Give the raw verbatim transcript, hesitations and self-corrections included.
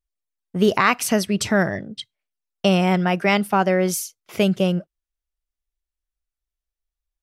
the axe has returned. And my grandfather is thinking,